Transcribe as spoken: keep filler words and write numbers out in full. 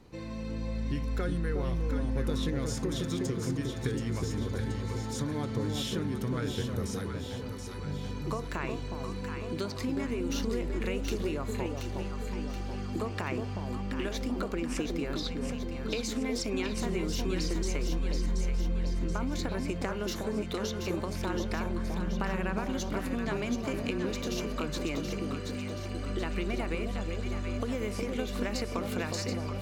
いっかいめは私が少しずつ区切って言いますので、その後一緒に唱えてください。Gokai, doctrina de Usue Reiki Ryoho. Gokai, los cinco principios. Es una enseñanza de Usue Sensei. Vamos a recitarlos juntos en voz alta para grabarlos profundamente en nuestro subconsciente. La primera vez voy a decirlos frase por frase.